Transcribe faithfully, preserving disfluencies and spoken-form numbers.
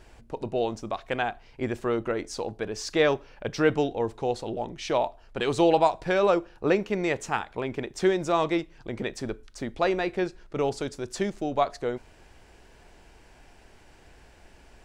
put the ball into the back of net, either through a great sort of bit of skill, a dribble, or of course a long shot. But it was all about Pirlo linking the attack, linking it to Inzaghi, linking it to the two playmakers, but also to the two fullbacks going